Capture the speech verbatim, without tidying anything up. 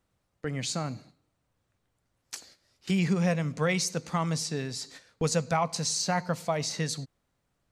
Bring your son. He who had embraced the promises was about to sacrifice his